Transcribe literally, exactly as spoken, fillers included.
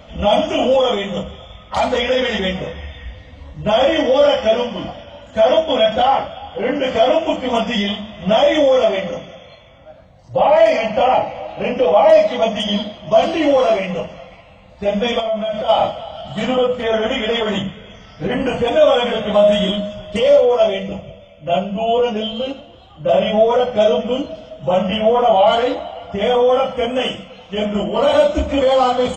நன்று ஊற வேண்டும், அந்த இடைவெளி வேண்டும். நரி ஓர கரும்பு, கரும்பு நட்டால் ரெண்டு கரும்புக்கு மத்தியில் நரி ஓட வேண்டும். வாழை நட்டால் ரெண்டு வாழைக்கு மத்தியில் வண்டி ஓட வேண்டும். தென்னை மரம் நட்டால் இருபத்தி ஏழு அடி இடைவெளி, ரெண்டு தென்னை மரங்களுக்கு மத்தியில் தேர் ஓட வேண்டும். நன்கூர நெல்லு, நரியோட கரும்பு, வண்டியோட வாழை, தேரோட தென்னை என்று உலகத்துக்கு வேளாண்மை